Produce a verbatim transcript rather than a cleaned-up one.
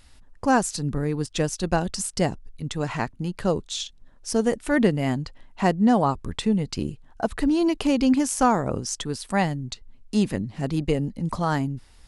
Glastonbury was just about to step into a hackney coach, so that Ferdinand had no opportunity of communicating his sorrows to his friend, even had he been inclined.